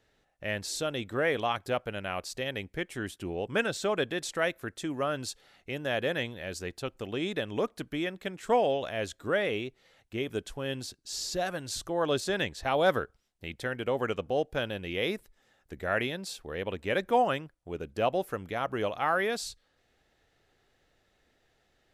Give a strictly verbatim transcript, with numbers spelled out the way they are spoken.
and Sonny Gray locked up in an outstanding pitcher's duel. Minnesota did strike for two runs in that inning as they took the lead and looked to be in control as Gray gave the Twins seven scoreless innings. However, he turned it over to the bullpen in the eighth. The Guardians were able to get it going with a double from Gabriel Arias.